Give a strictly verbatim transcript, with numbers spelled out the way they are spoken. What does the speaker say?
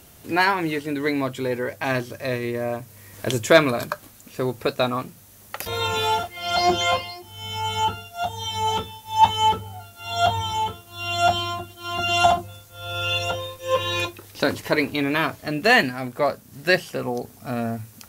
Now I'm using the ring modulator as a uh, as a tremolo, so we'll put that on. So it's cutting in and out, and then I've got this little uh,